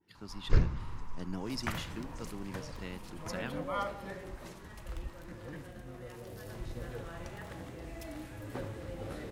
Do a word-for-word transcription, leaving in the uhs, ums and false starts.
Das ist ein, ein neues Institut an der Universität Luzern.